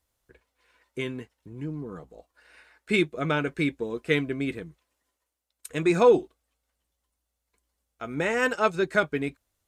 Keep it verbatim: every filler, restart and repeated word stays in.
Innumerable people, amount of people came to meet him. And behold, a man of the company